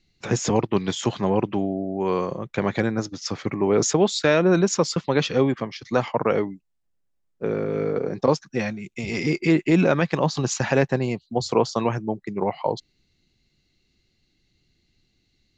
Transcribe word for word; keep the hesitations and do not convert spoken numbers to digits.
تحس برضو ان السخنه برضو آه، كمكان الناس بتسافر له. بس بص يعني لسه الصيف ما جاش قوي، فمش هتلاقي حر قوي. آه، انت اصلا يعني ايه ايه ايه إيه الاماكن اصلا الساحليه تانية في مصر اصلا الواحد ممكن يروحها اصلا؟